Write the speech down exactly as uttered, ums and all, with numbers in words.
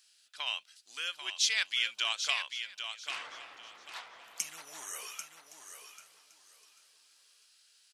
live with champion dot com. In a world